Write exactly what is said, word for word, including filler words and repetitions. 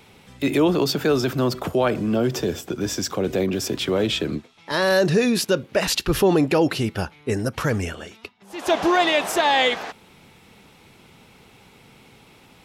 It also feels as if no one's quite noticed that this is quite a dangerous situation. And who's the best performing goalkeeper in the Premier League? It's a brilliant save!